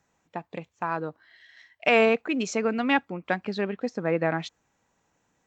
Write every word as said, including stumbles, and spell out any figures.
apprezzato. E quindi secondo me appunto anche solo per questo merita una